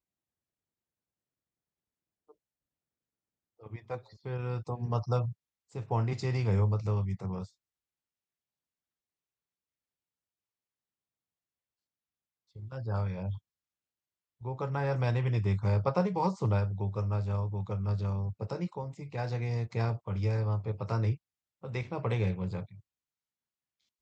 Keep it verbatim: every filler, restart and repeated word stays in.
तो अभी तक फिर तुम मतलब सिर्फ पौंडीचेरी गए हो मतलब अभी तक बस? शिमला जाओ यार। गोकर्णा यार मैंने भी नहीं देखा है, पता नहीं, बहुत सुना है गोकर्णा जाओ गोकर्णा जाओ, पता नहीं कौन सी क्या जगह है, क्या बढ़िया है वहां पे, पता नहीं। पर देखना पड़ेगा एक बार जाके।